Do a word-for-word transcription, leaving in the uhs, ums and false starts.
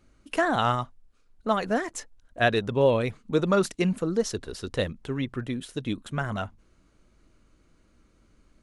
Car. Like that, added the boy, with a most infelicitous attempt to reproduce the Duke's manner.